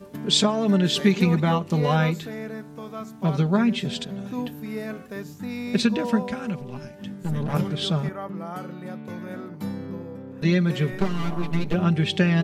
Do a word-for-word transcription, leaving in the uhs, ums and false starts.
Solomon is speaking about the light of the righteous tonight. It's a different kind of light than the light of the sun. The image of God, we need to understand